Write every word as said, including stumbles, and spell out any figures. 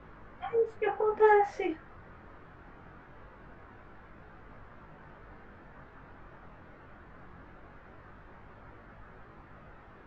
É isso que acontece.